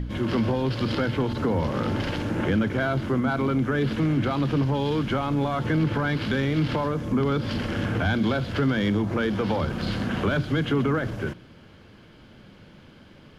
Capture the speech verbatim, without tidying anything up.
who composed the special score. In the cast were Madeline Grayson, Jonathan Hull, John Larkin, Frank Dane, Forrest Lewis, and Les Tremaine, who played the voice. Les Mitchell directed.